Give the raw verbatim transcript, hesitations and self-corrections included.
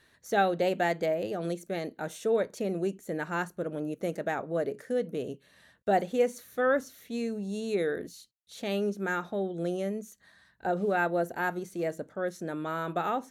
So day by day, only spent a short ten weeks in the hospital when you think about what it could be. But his first few years changed my whole lens of who I was, obviously, as a person, a mom, but also